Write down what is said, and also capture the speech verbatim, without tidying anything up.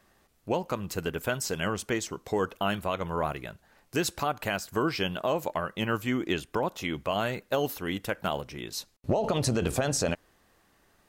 Welcome to the Defense and Aerospace Report. I'm Vaga Muradian. This podcast version of our interview is brought to you by L three Technologies. Welcome to the Defense and